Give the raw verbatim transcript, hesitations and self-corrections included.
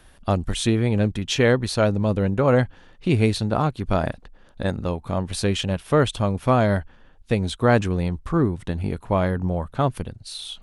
On perceiving an empty chair beside the mother and daughter, he hastened to occupy it, and though conversation at first hung fire, things gradually improved and he acquired more confidence.